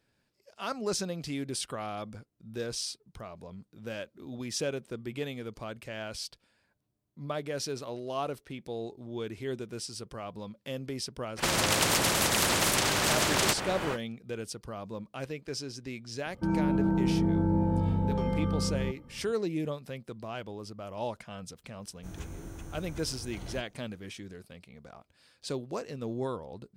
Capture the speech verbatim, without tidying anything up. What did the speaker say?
I'm listening to you describe this problem that we said at the beginning of the podcast. My guess is a lot of people would hear that this is a problem and be surprised. After discovering that it's a problem, I think this is the exact kind of issue that when people say, surely you don't think the Bible is about all kinds of counseling to you. I think this is the exact kind of issue they're thinking about. So what in the world